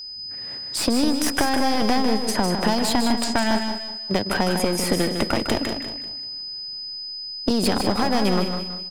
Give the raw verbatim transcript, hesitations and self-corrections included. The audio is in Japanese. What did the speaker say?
死に疲れだるさを代謝の力で改善するって書いてある。いいじゃん。お肌にも